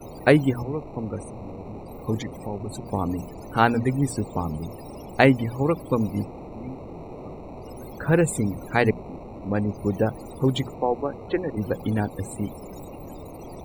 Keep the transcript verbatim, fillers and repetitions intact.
ꯑꯩꯒꯤ ꯍꯧꯔꯛꯐꯝꯒ ꯍꯧꯖꯤꯛ ꯐꯥꯎꯕꯁꯨ ꯄꯥꯝꯃꯤ, ꯍꯥꯟꯅꯗꯒꯤꯁꯨ ꯄꯥꯝꯃꯤ꯫ ꯑꯩꯒꯤ ꯍꯧꯔꯛꯐꯝꯒꯤ ꯈꯔꯁꯤꯡ ꯍꯥꯏꯔꯒꯗꯤ ꯃꯅꯤꯄꯨꯔꯗ ꯍꯧꯖꯤꯛ ꯐꯥꯎꯕ ꯆꯠꯅꯔꯤꯕ ꯏꯅꯥꯠ ꯑꯁꯤ